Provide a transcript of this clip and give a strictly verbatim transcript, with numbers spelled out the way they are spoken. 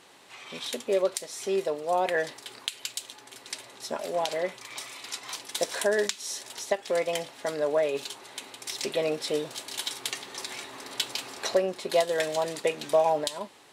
You should be able to see the water. It's not water. The curds separating from the whey. It's beginning to cling together in one big ball now.